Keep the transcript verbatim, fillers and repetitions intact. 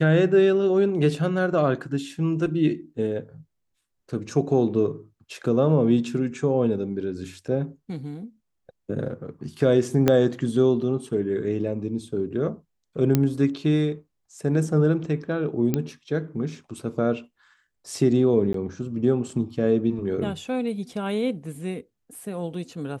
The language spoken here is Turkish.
Hikaye dayalı oyun geçenlerde arkadaşımda bir e, tabii çok oldu çıkalı ama Witcher üçü oynadım biraz işte. Hı hı. E, Hikayesinin gayet güzel olduğunu söylüyor, eğlendiğini söylüyor. Önümüzdeki sene sanırım tekrar oyunu çıkacakmış. Bu sefer seri oynuyormuşuz. Biliyor musun hikaye Ya bilmiyorum. şöyle hikaye dizisi olduğu için biraz